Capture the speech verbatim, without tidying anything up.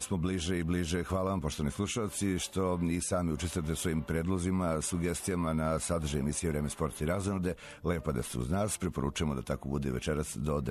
smo bliže i bliže. Hvala vam, poštovani slušalci, što i sami učestvujete svojim predlozima, sugestijama na sadržaj emisije Vreme sporta i razonude. Lepo da ste uz nas. Preporučujemo da tako bude večeras do